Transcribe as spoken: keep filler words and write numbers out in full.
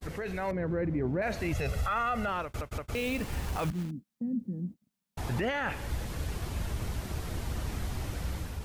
The prison element ready to be arrested. He says, I'm not afraid of being sentenced to death.